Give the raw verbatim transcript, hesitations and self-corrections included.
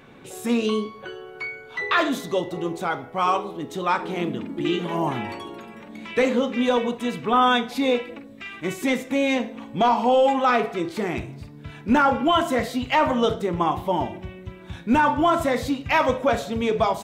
See, I used to go through them type of problems until I came to Big Harmony. They hooked me up with this blind chick, and since then, my whole life done changed. Not once has she ever looked at my phone. Not once has she ever questioned me about